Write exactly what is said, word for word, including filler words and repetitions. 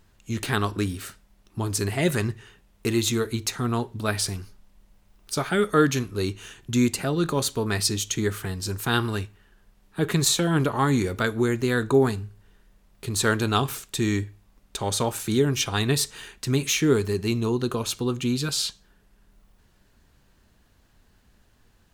you cannot leave. Once in heaven, it is your eternal blessing. So how urgently do you tell the gospel message to your friends and family? How concerned are you about where they are going? Concerned enough to toss off fear and shyness to make sure that they know the gospel of Jesus?